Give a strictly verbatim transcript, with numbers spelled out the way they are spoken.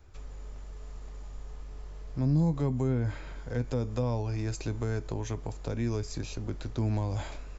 много бы это дал если бы это уже повторилось если бы ты думала